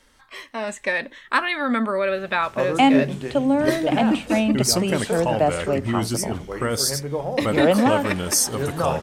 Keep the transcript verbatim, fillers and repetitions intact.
That was good. I don't even remember what it was about, but it was and good. To learn and train to please her the best way possible. He was just impressed by the cleverness of the call.